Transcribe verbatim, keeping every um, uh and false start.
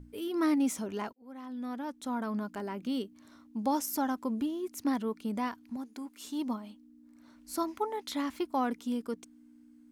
धेरै मानिसहरूलाई ओह्राल्न र चढाउनका लागि बस सडकको बिचमा रोकिँदा म दुखी भएँ। सम्पूर्ण ट्राफिक अड्किएको थियो।